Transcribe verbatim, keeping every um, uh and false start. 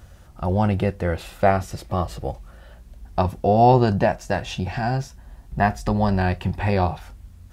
I want to get there as fast as possible. Of all the debts that she has, that's the one that I can pay off